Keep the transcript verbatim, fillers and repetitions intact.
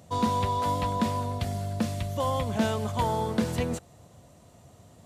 方向看清楚。